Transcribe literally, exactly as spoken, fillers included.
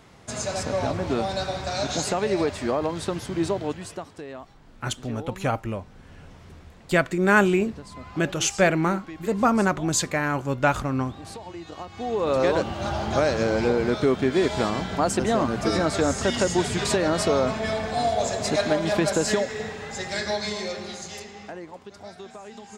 Ça permet de, de conserver les voitures. Alors nous sommes sous les ordres du starter. Ας πούμε το πιο απλό. Και απ' την άλλη, με το σπέρμα, δεν πάμε να πούμε σε κανένα ογδοντάχρονο. Ouais, le P O P V est plein. Ah, c'est bien, c'est bien, c'est un très très beau succès, hein, ce, cette manifestation. Allez, Grand Prix de France de Paris. Donc...